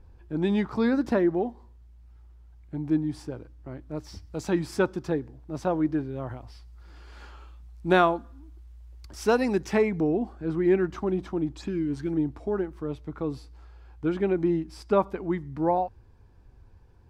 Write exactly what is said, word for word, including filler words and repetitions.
And then you clear the table, and then you set it, right? That's, that's how you set the table. That's how we did it at our house. Now, setting the table as we enter twenty twenty-two is going to be important for us because there's going to be stuff that we've brought